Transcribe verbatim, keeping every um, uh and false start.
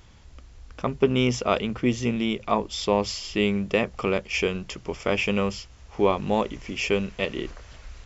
companies are increasingly outsourcing debt collection to professionals who are more efficient at it